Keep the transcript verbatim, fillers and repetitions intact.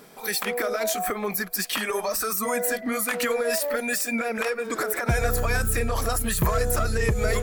Ich wieg allein schon fünfundsiebzig Kilo, was für Suizid-Musik, Junge, ich bin nicht in deinem Label. Du kannst kein Einheitsfeuer erzählen, doch lass mich weiterleben, ey.